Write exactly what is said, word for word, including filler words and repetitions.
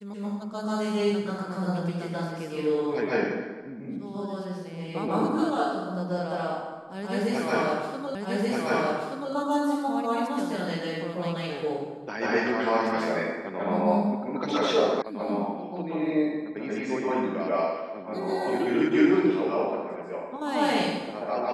私もそんな感じで、なんか見てたんですけど、はい。そうですね。バンクーバーとかだったら、あれですか、人の、あれですか、人の感じも変わりましたよね、コロナ以降。だいぶ変わりましたね。あの、昔は、あの、本当に、なんかイージーゴーイングが、あの、ゆるゆる人が多かったんですよ。はい。あ